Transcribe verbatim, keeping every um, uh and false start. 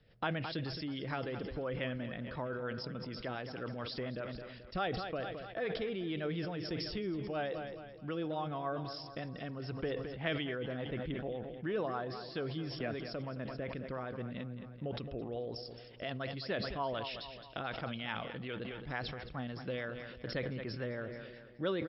I'm interested to see how they deploy him and, and Carter and some of these guys that are more stand-up types. But Evan Katie, you know, he's only six two, but really long arms and, and was a bit heavier than I think people realize. So he's, I think, someone that, that can thrive in, in multiple roles. And like you said, polished uh, coming out. And, you know, the pass rush plan is there. The technique is there. Really